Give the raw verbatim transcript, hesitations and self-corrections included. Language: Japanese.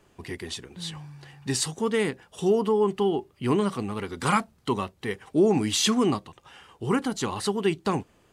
を経験してるんですよ。でそこで報道と世の中の流れがガラッとがあってオウム一色になったと。俺たちはあそこで一旦